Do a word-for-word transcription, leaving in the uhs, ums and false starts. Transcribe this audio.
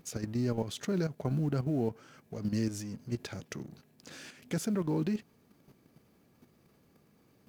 saidia wa Australia kwa muda huo wa miezi mitatu. Cassandra Goldie,